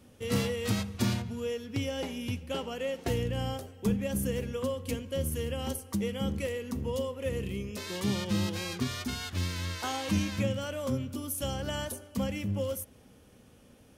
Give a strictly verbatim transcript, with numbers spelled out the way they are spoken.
Vuelve ahí, cabaretera, vuelve a ser lo que antes eras en aquel pobre rincón. Ahí quedaron tus alas, mariposa.